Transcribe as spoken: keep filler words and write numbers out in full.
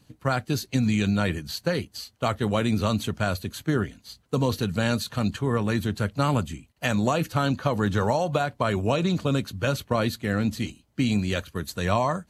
practice in the United States, Doctor Whiting's unsurpassed experience, the most advanced Contura laser technology, and lifetime coverage are all backed by Whiting Clinic's best price guarantee. Being the experts they are,